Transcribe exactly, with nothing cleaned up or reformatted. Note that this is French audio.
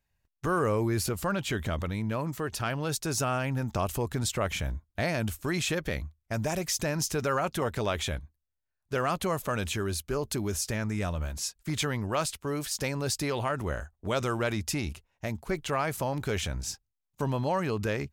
Burrow is a furniture company known for timeless design and thoughtful construction, and free shipping, and that extends to their outdoor collection. Their outdoor furniture is built to withstand the elements, featuring rust-proof stainless steel hardware, weather-ready teak, and quick-dry foam cushions. For Memorial Day,